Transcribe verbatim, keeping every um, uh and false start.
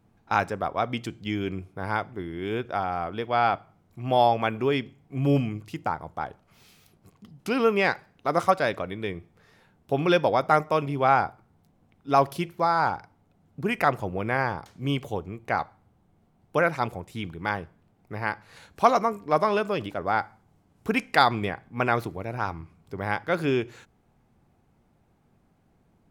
อาจจะแบบว่ามีจุดยืนนะครับหรืออ่าเรียกว่ามองมันด้วยมุมที่ต่างออกไปซึ่งเรื่องนี้เราต้องเข้าใจก่อนนิดนึงผมเลยบอกว่าตั้งต้นที่ว่าเราคิดว่าพฤติกรรมของหัวหน้ามีผลกับวัฒนธรรมของทีมหรือไม่นะฮะเพราะเราต้องเราต้องเริ่มต้นอย่างนี้ก่อนว่าพฤติกรรมเนี่ยมันนำสู่วัฒนธรรมถูกไหมฮะก็คือ